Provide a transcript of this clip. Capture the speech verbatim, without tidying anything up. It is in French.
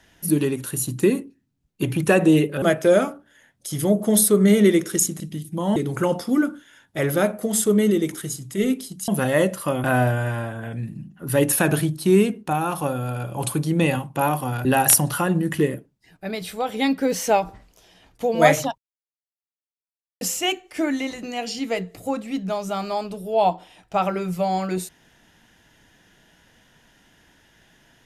de l'électricité, et puis tu as des consommateurs qui vont consommer l'électricité typiquement. Et donc l'ampoule, elle va consommer l'électricité qui va être euh, va être fabriquée par euh, entre guillemets hein, par euh, la centrale nucléaire. Ouais, mais tu vois, rien que ça, pour moi, Ouais. c'est Je sais que l'énergie va être produite dans un endroit par le vent, le